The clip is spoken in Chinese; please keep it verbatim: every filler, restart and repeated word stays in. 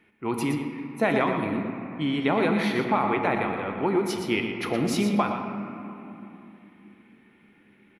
如今，在辽宁，以辽阳石化为代表的国有企业重新焕发。